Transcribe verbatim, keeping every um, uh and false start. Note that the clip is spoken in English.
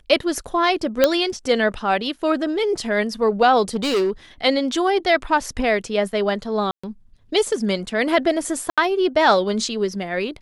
It was quite a brilliant dinner party, for the Minturns were well-to-do and enjoyed their prosperity as they went along. Missus Minturn had been a society belle when she was married,